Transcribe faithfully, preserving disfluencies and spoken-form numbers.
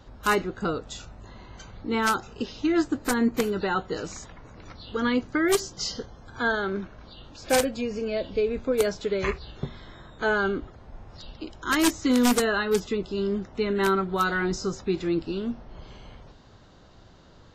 Hydro Coach. Now, here's the fun thing about this. When I first um, started using it, day before yesterday, um, I assumed that I was drinking the amount of water I'm supposed to be drinking.